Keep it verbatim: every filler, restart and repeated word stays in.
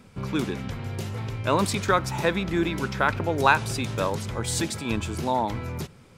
included. L M C Truck's heavy-duty retractable lap seat belts are sixty inches long.